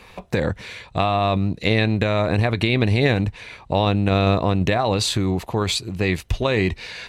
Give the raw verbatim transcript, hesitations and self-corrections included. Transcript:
up there um, and uh, and have a game in hand on uh, on Dallas, who of course they've played.